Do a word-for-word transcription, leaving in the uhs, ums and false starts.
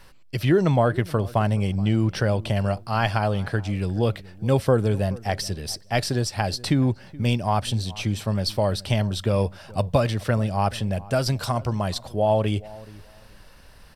If you're in the market for finding a new trail camera, I highly encourage you to look no further than Exodus. Exodus has two main options to choose from as far as cameras go. A budget-friendly option that doesn't compromise quality,